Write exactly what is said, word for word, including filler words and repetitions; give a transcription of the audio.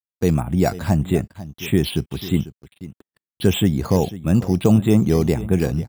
被玛利亚看见，却是不信。这事以后，门徒中间有两个人